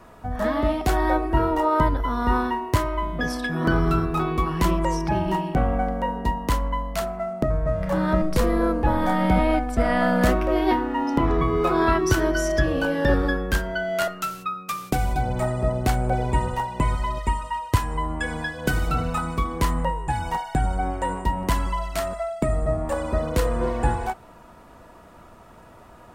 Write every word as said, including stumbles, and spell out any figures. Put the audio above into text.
I am the one on the strong white steed. Come to my delicate arms of steel.